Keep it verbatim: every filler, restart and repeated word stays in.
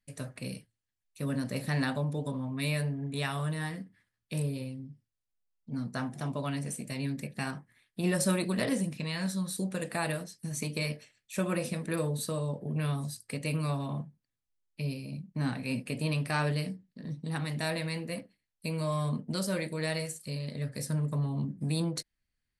estos que, que bueno, te dejan la compu como medio en diagonal, eh, no, tam- tampoco necesitaría un teclado. Y los auriculares en general son súper caros, así que yo, por ejemplo, uso unos que tengo, eh, nada, que, que tienen cable, lamentablemente. Tengo dos auriculares, eh, los que son como vintage